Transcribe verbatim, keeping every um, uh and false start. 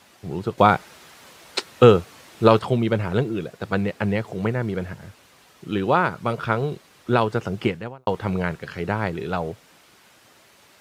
ผมรู้สึกว่าเออเราคงมีปัญหาเรื่องอื่นแหละแต่ปันเนี้ยอันเนี้ยคงไม่น่ามีปัญหาหรือว่าบางครั้งเราจะสังเกตได้ว่าเราทำงานกับใครได้หรือเรา